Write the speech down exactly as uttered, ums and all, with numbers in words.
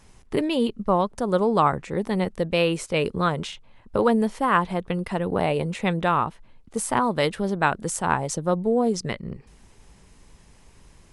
The meat bulked a little larger than at the Bay State lunch, but when the fat had been cut away and trimmed off, the salvage was about the size of a boy's mitten.